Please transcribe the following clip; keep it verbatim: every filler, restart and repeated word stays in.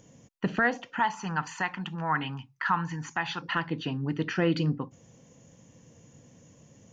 The first pressing of Second Morning comes in special packaging with a trading book.